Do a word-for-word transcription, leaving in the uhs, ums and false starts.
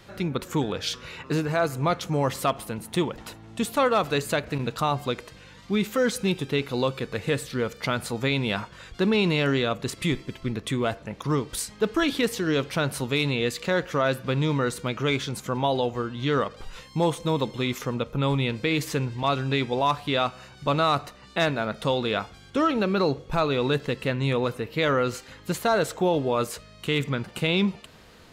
nothing but foolish, as it has much more substance to it. To start off dissecting the conflict, we first need to take a look at the history of Transylvania, the main area of dispute between the two ethnic groups. The prehistory of Transylvania is characterized by numerous migrations from all over Europe, most notably from the Pannonian Basin, modern-day Wallachia, Banat, and Anatolia. During the Middle Paleolithic and Neolithic eras, the status quo was cavemen came,